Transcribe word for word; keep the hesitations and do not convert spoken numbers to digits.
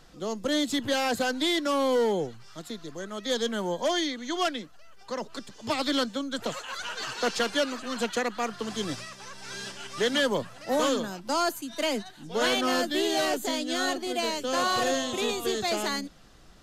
Don Príncipe Sandino. Así te, buenos días de nuevo. Oye, Giovanni, carajo, ¿qué te pasa adelante? ¿Dónde estás? Estás chateando con esa charaparto, ¿me tienes? De nuevo. Uno, dos y tres. Buenos, Buenos días, señor director, Príncipe Sandino.